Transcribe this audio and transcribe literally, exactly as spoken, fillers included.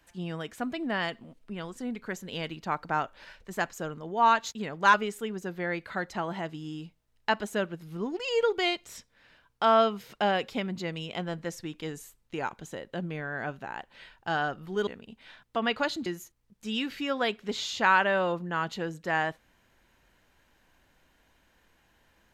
You know, like something that, you know, listening to Chris and Andy talk about this episode on The Watch, you know, obviously was a very cartel heavy episode with a little bit of uh, Kim and Jimmy. And then this week is the opposite, a mirror of that, uh, little Jimmy. But my question is, do you feel like the shadow of Nacho's death